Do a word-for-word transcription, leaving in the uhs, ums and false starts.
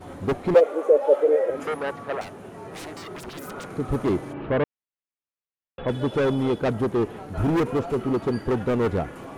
দক্ষিণ আফ্রিকার সফরে ওয়ানডে ম্যাচ খেলা থেকে শব্দ চয়ন নিয়ে কার্যত ঘুরিয়ে প্রশ্ন তুলেছেন প্রজ্ঞান ওঝা।